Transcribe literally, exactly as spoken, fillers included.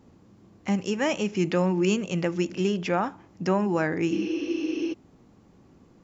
And even if you don't win in the weekly draw, don't worry.